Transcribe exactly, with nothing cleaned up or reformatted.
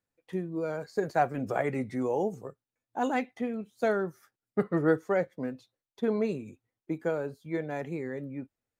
to, uh, since I've invited you over, I like to serve refreshments to me because you're not here and you